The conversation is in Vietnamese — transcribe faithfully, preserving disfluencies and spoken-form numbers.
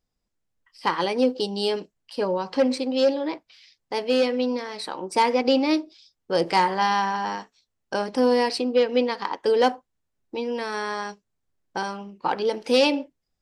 khá là nhiều kỷ niệm kiểu thuần sinh viên luôn đấy. Tại vì mình à, sống xa gia đình ấy, với cả là ở thời à, sinh viên mình là khá tự lập. Mình à, ờ, có đi làm thêm,